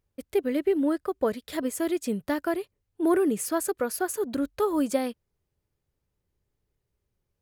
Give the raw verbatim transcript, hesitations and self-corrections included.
ଯେତେବେଳେ ବି ମୁଁ ଏକ ପରୀକ୍ଷା ବିଷୟରେ ଚିନ୍ତା କରେ, ମୋର ନିଃଶ୍ୱାସ ପ୍ରଶ୍ୱାସ ଦ୍ରୁତ ହୋଇଯାଏ।